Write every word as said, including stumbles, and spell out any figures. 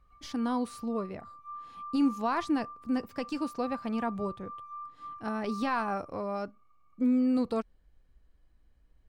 на условиях. Им важно, в каких условиях они работают. Я, ну, тоже